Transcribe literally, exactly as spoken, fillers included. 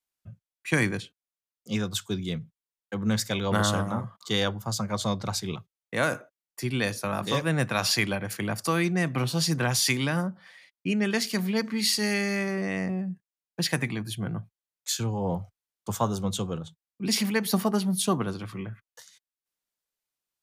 Ποιο είδες? Είδα το Squid Game. Εμπνεύστηκα λίγο από σένα και αποφάσισα να κάτσω να το τρασίλα. Ε, τι λες τώρα, αυτό yeah. δεν είναι τρασίλα ρε φίλε. Αυτό είναι μπροστά στην τρασίλα. Είναι λες και βλέπεις ε... πες κάτι εκλεπτισμένο. Ξέρω εγώ, το φάντασμα της όπερας. Λες και βλέπεις το φάντασμα της όπερας ρε φίλε.